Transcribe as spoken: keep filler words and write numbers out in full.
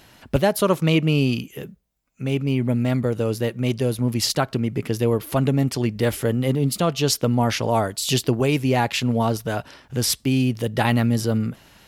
But that sort of made me made me remember those, that made those movies stuck to me because they were fundamentally different. And it's not just the martial arts, just the way the action was, the the speed, the dynamism.